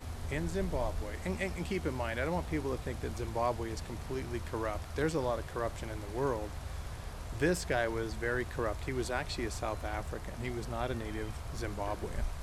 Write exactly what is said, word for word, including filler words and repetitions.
in Zimbabwe, and, and, and keep in mind, I don't want people to think that Zimbabwe is completely corrupt. There's a lot of corruption in the world. This guy was very corrupt. He was actually a South African. He was not a native Zimbabwean.